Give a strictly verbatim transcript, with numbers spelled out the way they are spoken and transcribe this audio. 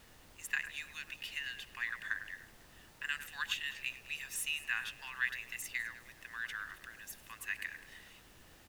is that you will be killed by your partner. And unfortunately, we have seen that already this year with the murder of Bruno Fonseca.